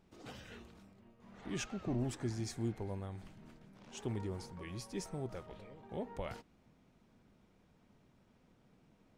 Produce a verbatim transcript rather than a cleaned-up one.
Видишь, кукурузка здесь выпала нам. Что мы делаем с тобой? Естественно, вот так вот. Опа.